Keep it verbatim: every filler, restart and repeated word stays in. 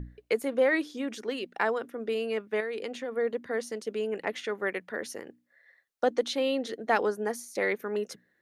It's a very huge leap. I went from being a very introverted person to being an extroverted person, but the change that was necessary for me to